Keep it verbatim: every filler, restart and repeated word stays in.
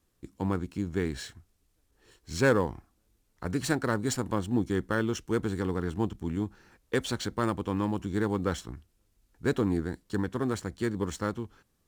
ομαδική βέηση. Ζέρο. Αντίκησαν κραυγές θαυμασμού και ο υπάλληλος που έπαιζε για λογαριασμό του πουλιού έψαξε πάνω από τον ώμο του γυρεύοντάς τον. Δεν τον είδε και μετρώντας τα κέρδη μπροστά του